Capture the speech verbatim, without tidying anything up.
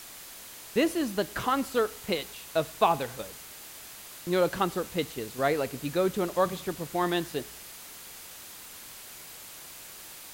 This is the concert pitch of fatherhood. You know what a concert pitch is, right? Like if you go to an orchestra performance and